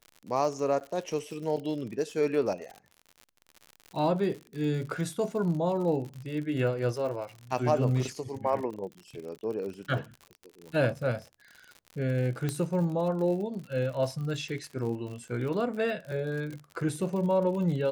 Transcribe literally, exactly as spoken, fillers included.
Bazıları hatta Chaucer'ın olduğunu bile söylüyorlar yani. Abi e, Christopher Marlowe diye bir ya- yazar var. Ha Duydun pardon mu hiç Christopher bilmiyorum. Marlowe'un olduğunu söylüyorlar. Doğru ya özür Heh, dilerim. Christopher Marlowe. evet evet. E, Christopher Marlowe'un e, aslında Shakespeare olduğunu söylüyorlar ve e, Christopher Marlowe'un ya-